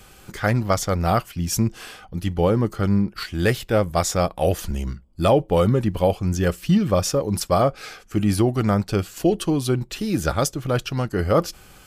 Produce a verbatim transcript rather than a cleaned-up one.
kein Wasser nachfließen und die Bäume können schlechter Wasser aufnehmen. Laubbäume, die brauchen sehr viel Wasser und zwar für die sogenannte Photosynthese. Hast du vielleicht schon mal gehört?